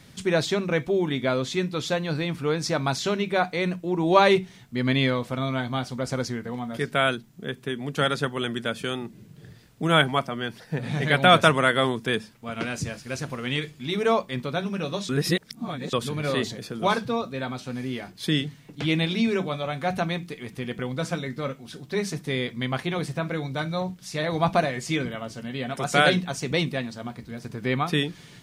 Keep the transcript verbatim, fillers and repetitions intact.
Conspiración República, doscientos años de influencia masónica en Uruguay. Bienvenido, Fernando, una vez más, un placer recibirte. ¿Cómo andás? ¿Qué tal? Este, muchas gracias por la invitación. Una vez más también. Encantado de estar por acá con ustedes. Bueno, gracias. Gracias por venir. Libro, en total, número doce. Sí. No, doce. Número doce. Sí, es el doce. Cuarto de la masonería. Sí. Y en el libro, cuando arrancás, también te, este, le preguntás al lector. Ustedes, este, me imagino que se están preguntando si hay algo más para decir de la masonería, ¿no? Hace veinte, hace veinte años, además, que estudiaste este tema. Sí.